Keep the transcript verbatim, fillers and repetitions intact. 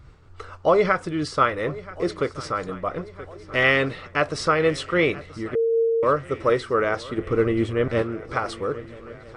All you have to do to sign in is click the sign in button, and at the sign in screen, you're going to the place where it asks you to put in a username and password.